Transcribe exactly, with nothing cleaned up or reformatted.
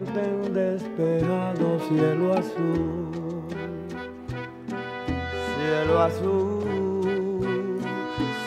De un despejado cielo azul, cielo azul.